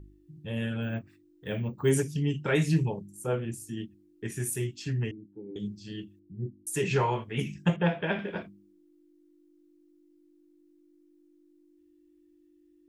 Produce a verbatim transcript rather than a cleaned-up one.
É, é uma coisa que me traz de volta, sabe? Esse, esse sentimento aí de, de ser jovem.